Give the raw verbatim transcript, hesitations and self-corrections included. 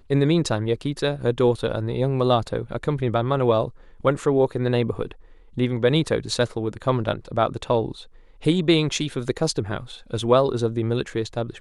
In the meantime, Yaquita, her daughter, and the young mulatto, accompanied by Manuel, went for a walk in the neighborhood, leaving Benito to settle with the commandant about the tolls, he being chief of the custom house, as well as of the military establishment.